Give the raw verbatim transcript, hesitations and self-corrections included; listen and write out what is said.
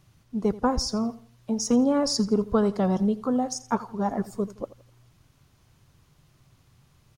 De paso, enseña a su grupo de cavernícolas a jugar al fútbol.